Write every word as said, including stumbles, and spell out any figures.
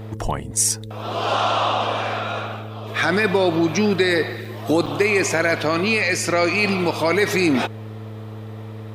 points. همه با وجود غده سرطانی اسرائیل مخالفیم.